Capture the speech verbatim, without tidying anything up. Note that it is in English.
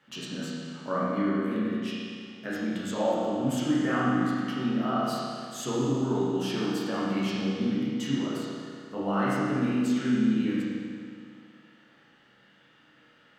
consciousness are a mirror image. As we dissolve the illusory boundaries between us, so the world will show its foundational unity to us. The lies of the mainstream media